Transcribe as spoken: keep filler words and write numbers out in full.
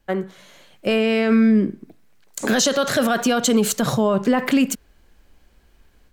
רשתות חברתיות שנפתחות, להקליט